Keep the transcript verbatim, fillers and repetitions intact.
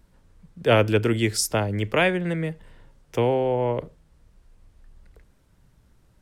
а для других ста неправильными, то